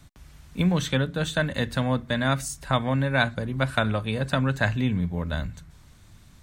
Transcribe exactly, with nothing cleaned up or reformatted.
این مشکلات داشتن اعتماد به نفس، توان رهبری و خلاقیتم را تحلیل می بردند.